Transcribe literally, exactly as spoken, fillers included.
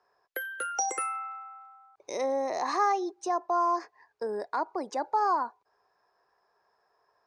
Uh, hai, Jabba. Uh, apa, Jabba?